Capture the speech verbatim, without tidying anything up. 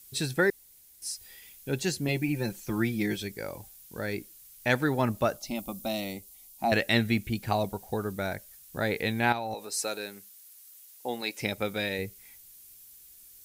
which is very, you know, just maybe even three years ago, right? Everyone but Tampa Bay had an M V P caliber quarterback, right? And now all of a sudden, only Tampa Bay